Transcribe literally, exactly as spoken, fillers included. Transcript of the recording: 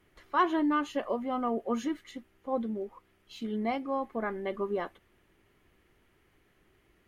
"Twarze nasze owionął ożywczy podmuch silnego, porannego wiatru."